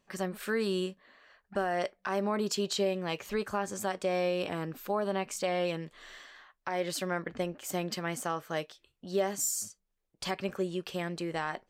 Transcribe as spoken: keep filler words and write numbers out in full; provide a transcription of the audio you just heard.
because I'm free, but I'm already teaching like three classes that day and four the next day, and I just remembered think, saying to myself, like, yes, technically you can do that,